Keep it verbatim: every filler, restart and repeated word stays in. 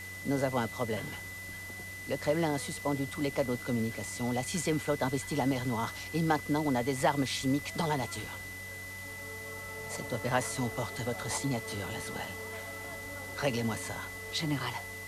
Nous avons un problème. Le Kremlin a suspendu tous les canaux de communication, la sixième flotte investit la mer Noire, et maintenant on a des armes chimiques dans la nature. Cette opération porte votre signature, Laswell. Réglez-moi ça. Général,